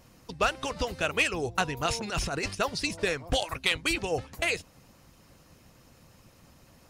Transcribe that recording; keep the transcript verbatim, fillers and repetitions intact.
Banco Don Carmelo, además Nazaret Sound System, porque en vivo es